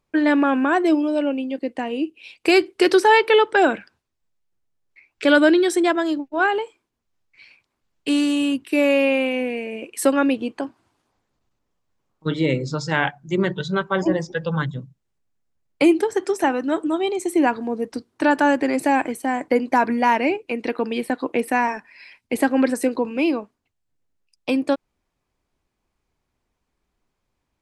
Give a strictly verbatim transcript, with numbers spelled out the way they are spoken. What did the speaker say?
la mamá de uno de los niños que está ahí. Que, que tú sabes que es lo peor, que los dos niños se llaman iguales y que son amiguitos. Oye, eso, o sea, dime tú, es una falta de respeto mayor. Entonces, tú sabes, no, no había necesidad como de tú tratar de tener esa, esa, de entablar, ¿eh? Entre comillas, esa, co- esa, esa conversación conmigo. Entonces,